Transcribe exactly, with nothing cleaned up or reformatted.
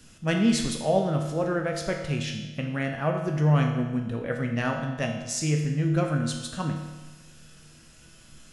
My niece was all in a flutter of expectation, and ran out of the drawing-room window every now and then to see if the new governess was coming.